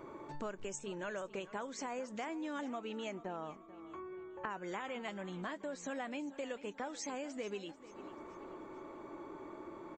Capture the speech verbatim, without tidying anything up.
Porque si no lo que causa es daño al movimiento. Hablar en anonimato solamente lo que causa es debilitar.